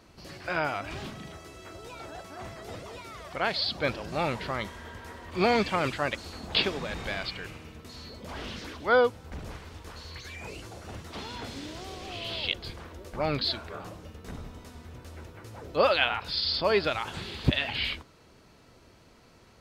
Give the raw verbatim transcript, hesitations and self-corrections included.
Ah. But I spent a long trying, long time trying to kill that bastard. Whoa! Shit. Wrong super. Look at the size of the fish.